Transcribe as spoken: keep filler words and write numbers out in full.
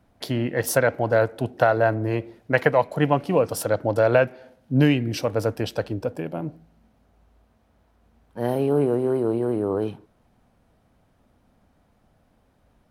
ki egy szerepmodell tudtál lenni. Neked akkoriban ki volt a szerepmodelled női műsorvezetés tekintetében? Jó, jó, jó, jó, jó, jó.